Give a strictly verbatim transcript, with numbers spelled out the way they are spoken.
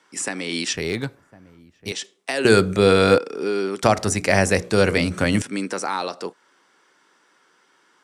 személyiség, és előbb ö, ö, tartozik ehhez egy törvénykönyv, mint az állatok.